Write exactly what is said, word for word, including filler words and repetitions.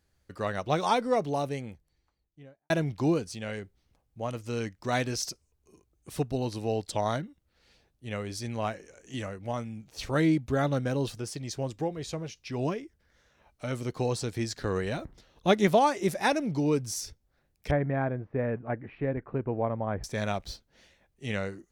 growing up. Like, I grew up loving, you know, Adam Goodes, you know, one of the greatest footballers of all time. You know, is in like, you know, won three Brownlow medals for the Sydney Swans, brought me so much joy over the course of his career. Like, if I, if Adam Goodes came out and said, like, shared a clip of one of my stand-ups, you know,